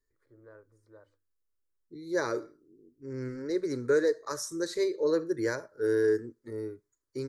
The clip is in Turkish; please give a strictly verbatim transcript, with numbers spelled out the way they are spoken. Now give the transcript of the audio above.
Filmler, diziler. Ya, m, ne bileyim, böyle aslında şey olabilir ya, e, e,